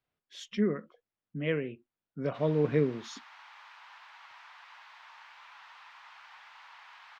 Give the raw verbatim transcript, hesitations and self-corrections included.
Stuart, Mary: The Hollow Hills.